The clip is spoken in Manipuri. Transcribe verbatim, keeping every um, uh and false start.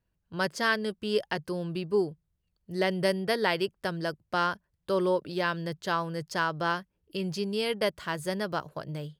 ꯃꯆꯥꯅꯨꯄꯤ ꯑꯇꯣꯝꯕꯤꯕꯨ ꯂꯟꯗꯟꯗ ꯂꯥꯏꯔꯤꯛ ꯇꯝꯂꯛꯄ ꯇꯣꯂꯣꯞ ꯌꯥꯝꯅ ꯆꯥꯎꯅ ꯆꯥꯕ ꯏꯟꯖꯤꯅꯤꯌꯔꯗ ꯊꯥꯖꯅꯕ ꯍꯣꯠꯅꯩ꯫